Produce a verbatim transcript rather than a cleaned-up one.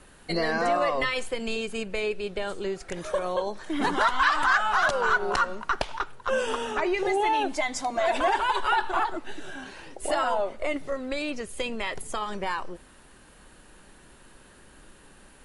And no. then do it nice and easy, baby. Don't lose control. Oh. Are you listening, gentlemen? So, wow. and for me to sing that song that